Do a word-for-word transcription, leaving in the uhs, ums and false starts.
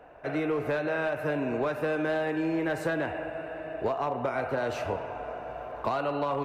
يعدل ثلاثا وثمانين سنة وأربعة أشهر. قال الله